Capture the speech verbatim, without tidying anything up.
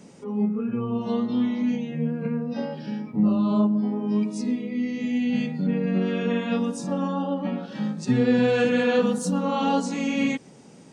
влюбленные на пути деревца, деревца зимы.